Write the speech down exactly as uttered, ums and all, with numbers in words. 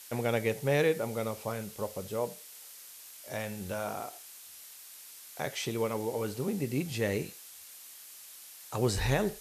I'm gonna get married, I'm gonna find proper job. And uh, actually, when I, w- I was doing the D J, I was helped